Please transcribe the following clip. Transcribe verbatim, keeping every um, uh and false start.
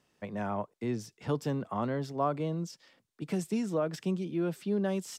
right now is Hilton Honors logins, because these logs can get you a few nights